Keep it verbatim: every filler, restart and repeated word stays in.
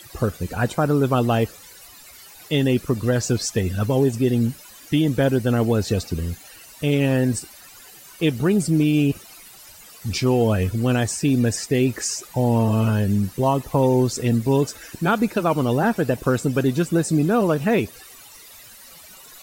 perfect. I try to live my life in a progressive state. I'm always getting, being better than I was yesterday. And it brings me joy when I see mistakes on blog posts and books, not because I want to laugh at that person, but it just lets me know, like, hey,